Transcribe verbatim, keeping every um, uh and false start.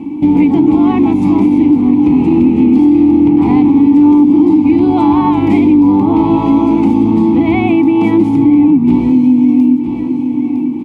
Break the blood, my soul to me. I don't know who you are anymore. Baby, I'm still me.